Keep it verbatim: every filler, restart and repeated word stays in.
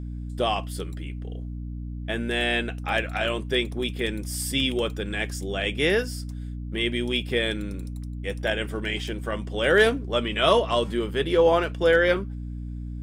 stop some people. And then I, I don't think we can see what the next leg is. Maybe we can get that information from Plarium. Let me know. I'll do a video on it, Plarium.